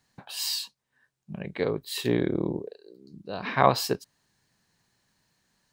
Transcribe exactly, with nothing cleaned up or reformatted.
I'm going to go to the house. It's